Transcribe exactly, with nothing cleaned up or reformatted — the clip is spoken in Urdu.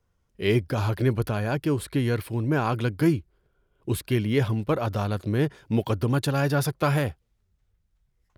ایک گاہک نے بتایا کہ اس کے ایئر فون میں آگ لگ گئی۔ اس کے لیے ہم پر عدالت میں مقدمہ چلایا جا سکتا ہے۔